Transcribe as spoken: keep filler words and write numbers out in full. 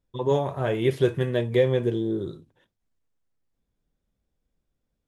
الموضوع هيفلت منك جامد ال...